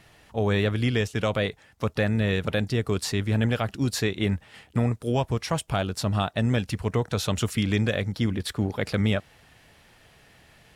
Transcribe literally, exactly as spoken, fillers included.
Og øh, jeg vil lige læse lidt op af, hvordan, øh, hvordan det er gået til. Vi har nemlig rakt ud til en, nogle brugere på Trustpilot, som har anmeldt de produkter, som Sofie Linde angiveligt skulle reklamere.